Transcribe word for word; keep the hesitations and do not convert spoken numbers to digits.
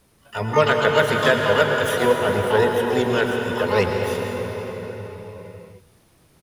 amb bona capacitat d'adaptació a diferents climes i terrenys.